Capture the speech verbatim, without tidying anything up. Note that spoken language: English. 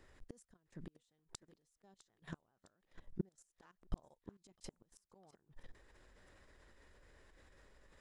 This contribution to the discussion, however, Miss Stackpole rejected with scorn.